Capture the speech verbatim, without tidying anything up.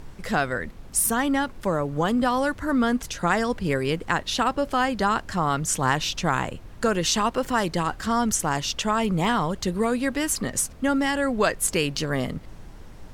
covered. Sign up for a one dollar per month trial period at shopify.com slash try. Go to shopify.com slash try now to grow your business, no matter what stage you're in.